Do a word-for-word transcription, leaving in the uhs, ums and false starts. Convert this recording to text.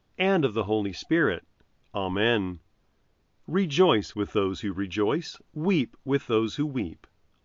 and of the Holy Spirit. Amen. Rejoice with those who rejoice, weep with those who weep.